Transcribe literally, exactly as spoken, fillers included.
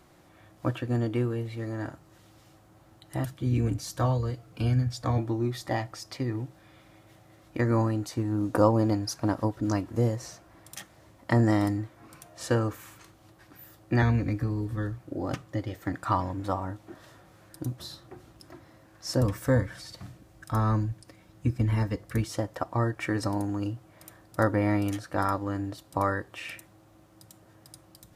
what you're going to do is you're going to, after you install it and install BlueStacks two, you're going to go in and it's going to open like this. And then, so f now I'm going to go over what the different columns are. Oops. So first, um, you can have it preset to archers only, barbarians, goblins, barch,